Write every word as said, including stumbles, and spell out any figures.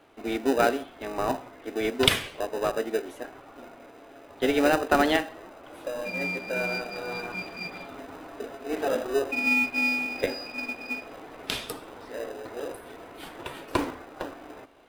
ibu-ibu kali yang mau, ibu-ibu, bapak-bapak juga bisa. Jadi gimana pertamanya? Caranya kita ini taruh dulu. Oke.